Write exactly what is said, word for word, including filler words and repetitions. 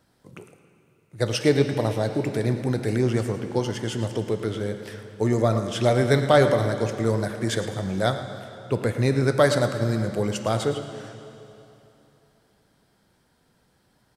Για το σχέδιο του Παναθηναϊκού του Τερίμ που είναι τελείως διαφορετικό σε σχέση με αυτό που έπαιζε ο Γιοβάνοβιτς. Δηλαδή δεν πάει ο Παναθηναϊκός πλέον να χτίσει από χαμηλά το παιχνίδι, δεν πάει σε ένα παιχνίδι με πολλές πάσες.